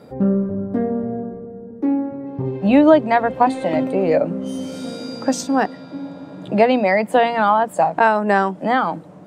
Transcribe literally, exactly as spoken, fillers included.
You, like, never question it, do you? Question what? Getting married, studying, and all that stuff. Oh, no. No.